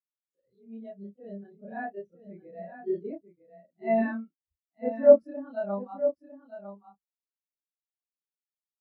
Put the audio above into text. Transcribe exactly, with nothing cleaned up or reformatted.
ju mer jämlika vi människor är, desto tryggare blir det. Eh, jag tror också det handlar om att, också det handlar om att